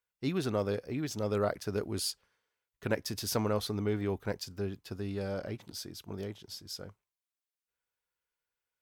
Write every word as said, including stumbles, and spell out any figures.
He was another. He was another actor that was connected to someone else in the movie, or connected to the, to the uh, agencies, one of the agencies. So,